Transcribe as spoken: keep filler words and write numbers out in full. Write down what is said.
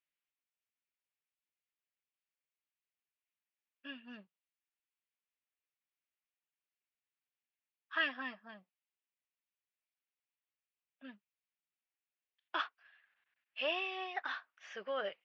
うんうん。はいはいはい。うん。あ、へえ、あ、すごい。